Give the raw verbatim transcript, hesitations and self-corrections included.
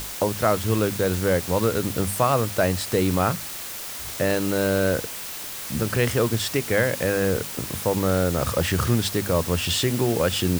Oh, trouwens, heel leuk tijdens werk. We hadden een, een Valentijnsthema. En uh, dan kreeg je ook een sticker. Uh, van, uh, nou, als je een groene sticker had, was je single. Als je een